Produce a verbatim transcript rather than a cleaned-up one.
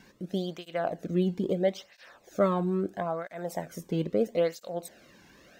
the data, read the image from our M S Access database. It is also